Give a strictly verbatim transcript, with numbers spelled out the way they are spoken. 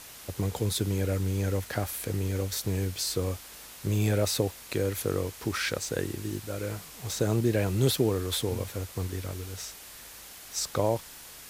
Att man konsumerar mer av kaffe, mer av snus och mera socker för att pusha sig vidare. Och sen blir det ännu svårare att sova för att man blir alldeles skakig